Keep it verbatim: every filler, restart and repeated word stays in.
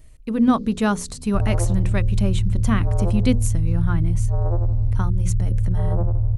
It would not be just to your excellent reputation for tact if you did so, Your Highness, calmly spoke the man.